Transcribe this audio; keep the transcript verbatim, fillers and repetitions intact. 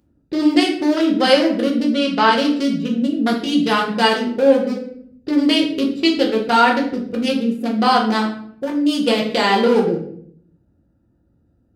तुं'दे कोल वयोवृद्ध दे बारे च जिन्नी मती जानकारी होग, तुं'दे इच्छित रिकार्ड तुप्पने दी संभावना उन्नी गै शैल होग।